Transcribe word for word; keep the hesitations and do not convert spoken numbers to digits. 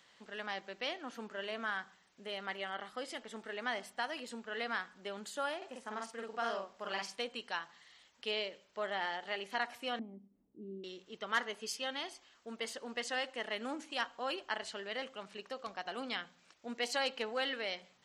un problema del P P, no es un problema de Mariano Rajoy, sino que es un problema de Estado y es un problema de un P S O E que está más preocupado por la estética que por uh, realizar acciones y, y tomar decisiones, un, un P S O E que renuncia hoy a resolver el conflicto con Cataluña, un P S O E que vuelve